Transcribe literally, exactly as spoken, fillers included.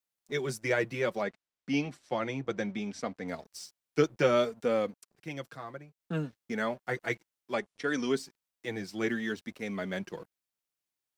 It was the idea of like being funny, but then being something else. The the the king of comedy, mm. you know, I, I like Jerry Lewis in his later years became my mentor.